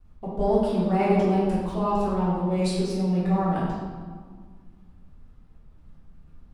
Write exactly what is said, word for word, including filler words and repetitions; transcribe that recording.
A bulky, ragged length of cloth around the waist was the only garment.